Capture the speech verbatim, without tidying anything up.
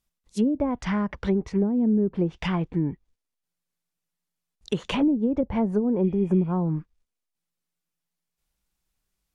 Jeder Tag bringt neue Möglichkeiten. Ich kenne jede Person in diesem Raum.